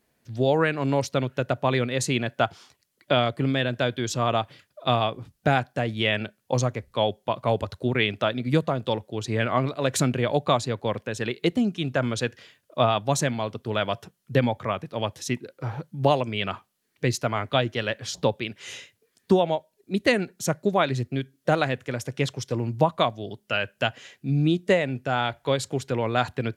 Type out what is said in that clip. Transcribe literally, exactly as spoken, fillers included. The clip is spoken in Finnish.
Warren on nostanut tätä paljon esiin, että äh, kyllä meidän täytyy saada äh, päättäjien osakekaupat kuriin tai niin kuin jotain tolkkuu siihen. Alexandria Ocasio-Cortez, eli etenkin tämmöiset äh, vasemmalta tulevat demokraatit ovat sit, äh, valmiina pistämään kaikelle stopin. Tuomo, miten sä kuvailisit nyt tällä hetkellä sitä keskustelun vakavuutta, että miten tämä keskustelu on lähtenyt